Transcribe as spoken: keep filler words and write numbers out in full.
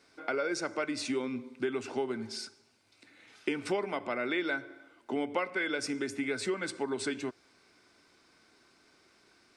a la desaparición de los jóvenes. En forma paralela, como parte de las investigaciones por los hechos